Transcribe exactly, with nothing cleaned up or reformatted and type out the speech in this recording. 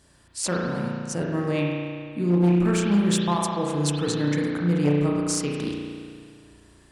"Certainly," said Merlin. "You will be personally responsible for this prisoner to the Committee of Public Safety."